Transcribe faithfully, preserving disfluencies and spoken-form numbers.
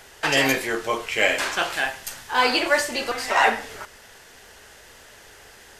The name of your book chain? It's okay. Uh, University Bookstore.